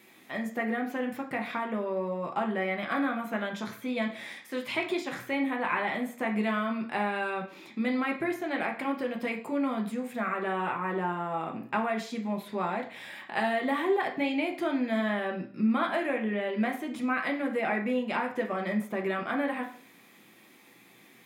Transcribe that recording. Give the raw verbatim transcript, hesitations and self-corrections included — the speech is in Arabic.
انستغرام صار مفكر حاله الله. يعني انا مثلا شخصيا صرت حكي شخصين هلا على انستغرام آه من ماي بيرسونال اكاونت انه تيكونوا ضيوفنا على على اول شي بونسوار. آه لهلا اثنيناتهم آه ما قروا المسج مع انه they are being active on Instagram. انا رح